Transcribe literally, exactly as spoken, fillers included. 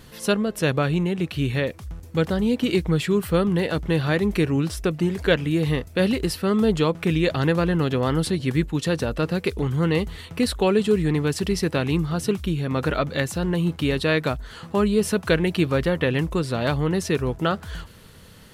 सरमद सहबाही ने लिखी है। बरतानिया की एक मशहूर फर्म ने अपने हायरिंग के रूल्स तब्दील कर लिए हैं। पहले इस फर्म में जॉब के लिए आने वाले नौजवानों से ये भी पूछा जाता था कि उन्होंने किस कॉलेज और यूनिवर्सिटी से तालीम हासिल की है, मगर अब ऐसा नहीं किया जाएगा और ये सब करने की वजह टैलेंट को ज़ाया होने से रोकना